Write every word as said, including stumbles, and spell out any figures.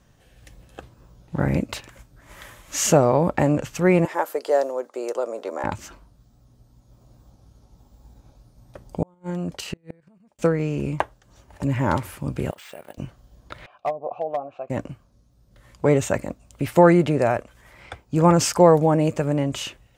Right. So, and three and a half again would be, let me do math. One, two, three and a half would be L seven. Oh, but hold on a second. Wait a second. Before you do that, you want to score one eighth of an inch